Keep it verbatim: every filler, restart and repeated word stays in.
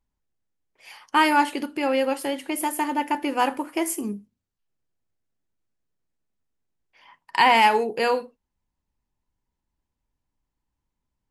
Ah, eu acho que do Piauí eu gostaria de conhecer a Serra da Capivara, porque sim. É, o- eu